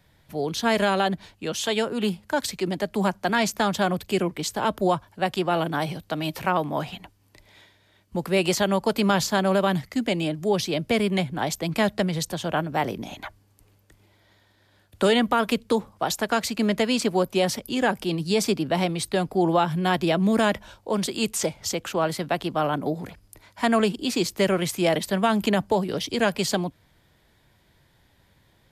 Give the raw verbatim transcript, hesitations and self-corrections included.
Vuun sairaalan, jossa jo yli kaksikymmentätuhatta naista on saanut kirurgista apua väkivallan aiheuttamiin traumoihin. Mukwege sanoo kotimaassaan olevan kymmenien vuosien perinne naisten käyttämisestä sodan välineinä. Toinen palkittu, vasta kaksikymmentäviisivuotias Irakin jesidivähemmistöön kuuluva Nadia Murad on itse seksuaalisen väkivallan uhri. Hän oli ISIS-terroristijärjestön vankina Pohjois-Irakissa, mutta